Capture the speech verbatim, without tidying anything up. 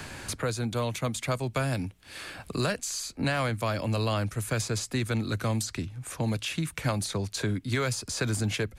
President Donald Trump's travel ban. Let's now invite on the line Professor Stephen Legomsky, former chief counsel to U S Citizenship